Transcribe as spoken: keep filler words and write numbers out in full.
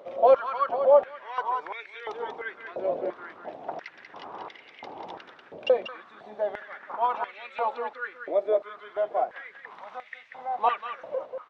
Hold, hold, hold, hold. one zero three three. one zero three three. Hey, one zero three three. one zero three three, verify. Load, load.